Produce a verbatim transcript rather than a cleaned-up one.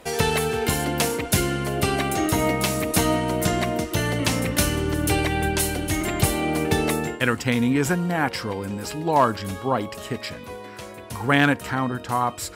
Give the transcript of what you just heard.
Entertaining is a natural in this large and bright kitchen. Granite countertops,